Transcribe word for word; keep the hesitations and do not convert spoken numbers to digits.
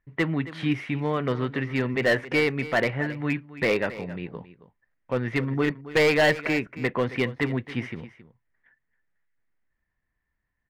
Muchísimo nosotros decimos, mira, es que mi pareja es muy pega conmigo. Cuando decimos muy pega es que me consiente muchísimo.